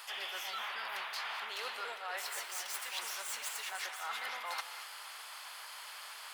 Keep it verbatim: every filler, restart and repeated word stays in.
linken und neoliberalen, sexistischen, rassistischen Sprachgebrauch